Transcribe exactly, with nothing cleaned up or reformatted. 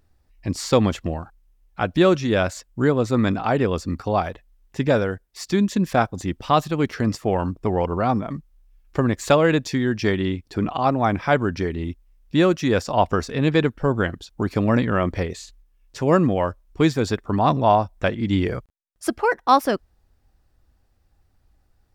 and so much more. At B L G S, realism and idealism collide. Together, students and faculty positively transform the world around them. From an accelerated two-year J D to an online hybrid J D, B L G S offers innovative programs where you can learn at your own pace. To learn more, please visit vermont law dot e d u. Support also